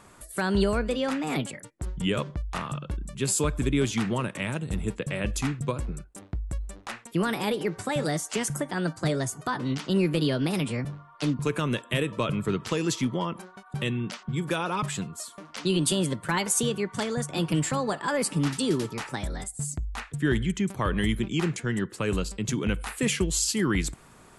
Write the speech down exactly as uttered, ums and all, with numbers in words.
from your video manager. Yep. Uh, just select the videos you want to add and hit the Add To button. If you want to edit your playlist, just click on the Playlist button in your video manager and click on the Edit button for the playlist you want, and you've got options. You can change the privacy of your playlist and control what others can do with your playlists. If you're a YouTube partner, you can even turn your playlist into an official series.